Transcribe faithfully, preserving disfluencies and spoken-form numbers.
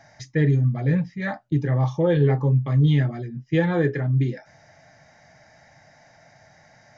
magisterio en Valencia y trabajó en la Compañía Valenciana de Tranvías.